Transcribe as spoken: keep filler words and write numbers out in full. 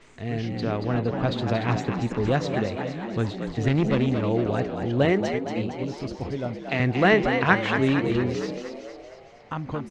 And uh, one of the questions I asked the people yesterday was, does anybody know what Lent is? And Lent actually is